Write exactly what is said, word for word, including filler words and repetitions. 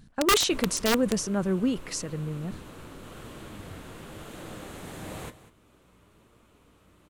I wish you could stay with us another week, said Amelia.